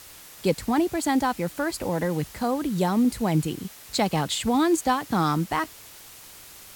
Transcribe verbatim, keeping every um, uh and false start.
Get twenty percent off your first order with code Y U M twenty. Check out schwans dot com back